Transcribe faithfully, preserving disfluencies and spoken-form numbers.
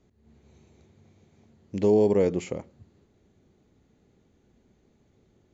добрая душа